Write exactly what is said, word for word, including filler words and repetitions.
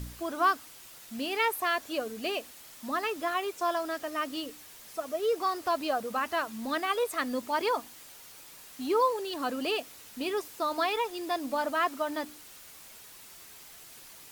पूर्वक मेरा साथीहरूले मलाई गाडी चलाउनका लागि सबै गन्तव्यहरूबाट मनाली छान्नु पर्यो? यो उनीहरूले मेरो समय र इन्धन बर्बाद गर्न